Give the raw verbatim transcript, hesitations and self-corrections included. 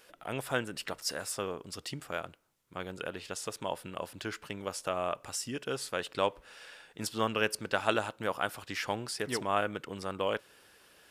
angefallen sind, ich glaube zuerst so unsere Teamfeiern. Mal ganz ehrlich, lass das mal auf den, auf den Tisch bringen, was da passiert ist, weil ich glaube, insbesondere jetzt mit der Halle hatten wir auch einfach die Chance, jetzt jo. mal mit unseren Leuten